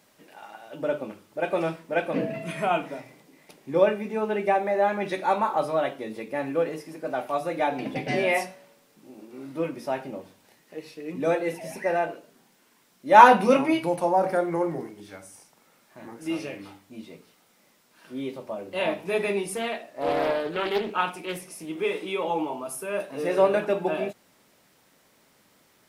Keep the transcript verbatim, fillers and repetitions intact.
Bırak onu. Bırak onu. Bırak onu. LoL videoları gelmeye devam edecek ama azalarak gelecek. Yani LoL eskisi kadar fazla gelmeyecek. Evet. Niye? Dur bir sakin ol. Eşeğin. LoL eskisi kadar... Ya dur bir... Dota varken LoL mu oynayacağız? Diyecek. Diyecek. İyi toparladı. Evet, nedeni ise e, LoL'in artık eskisi gibi iyi olmaması. Sezon dörtte bokun... Evet.